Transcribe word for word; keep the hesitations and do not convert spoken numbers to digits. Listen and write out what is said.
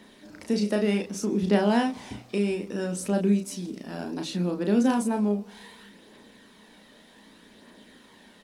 kteří tady jsou už déle, i sledující našeho videozáznamu.